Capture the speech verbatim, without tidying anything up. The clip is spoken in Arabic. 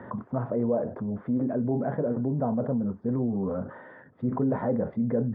كنت تسمعها في اي وقت. وفي الالبوم اخر البوم ده عامه منزله فيه كل حاجه فيه بجد،